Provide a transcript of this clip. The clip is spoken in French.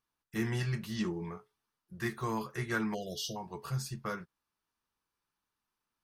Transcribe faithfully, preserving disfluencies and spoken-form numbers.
Émile Guillaume décore également la chambre principale.